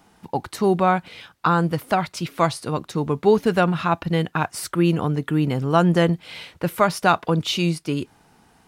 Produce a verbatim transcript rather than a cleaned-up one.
October and the thirty-first of October, both of them happening at Screen on the Green in London. The first up on Tuesday